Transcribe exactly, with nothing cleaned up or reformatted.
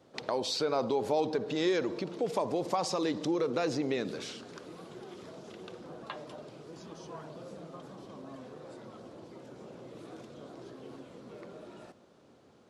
ao senador Walter Pinheiro que, por favor, faça a leitura das emendas.